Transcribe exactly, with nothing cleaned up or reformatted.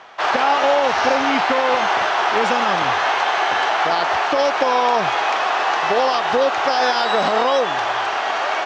K O první kol je za nami. Tak toto bola bodka jak hrom.